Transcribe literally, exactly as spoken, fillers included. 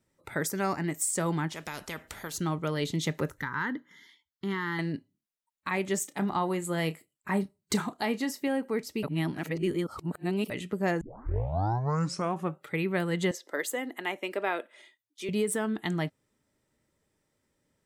personal and it's so much about their personal relationship with God. And I just, I'm always like, I don't, I just feel like we're speaking because I'm myself a pretty religious person. And I think about Judaism and like